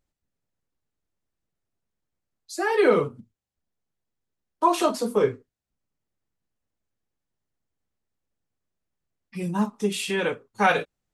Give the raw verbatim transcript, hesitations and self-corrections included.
Sério? Qual show que você foi? Renato Teixeira. Cara,